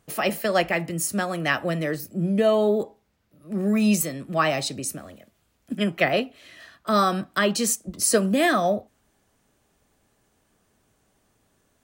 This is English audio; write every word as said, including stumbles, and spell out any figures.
I feel like I've been smelling that when there's no reason why I should be smelling it. Okay. Um, I just, so now